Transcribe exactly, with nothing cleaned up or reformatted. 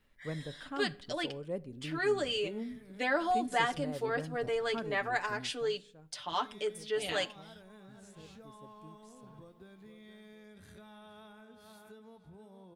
When the count but, like, already truly, the room, their whole Princess back and Mary forth where they, like, never actually talk, it's just, yeah. like...